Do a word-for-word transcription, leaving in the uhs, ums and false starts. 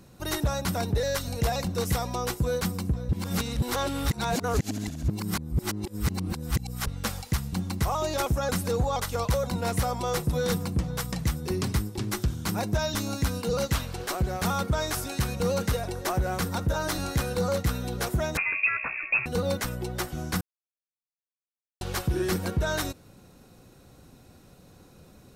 Every night and day you like to salmon quick. I don't. All your friends they walk your own as salmon quick. Hey. I tell you you don't. I advise you you don't. Yeah. I tell you you don't. Your friends you don't. Hey. I tell you.